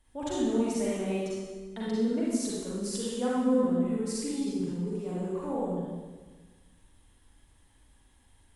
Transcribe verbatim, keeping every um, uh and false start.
What a noise they made, and in the midst of them stood a young woman who was feeding them with yellow corn.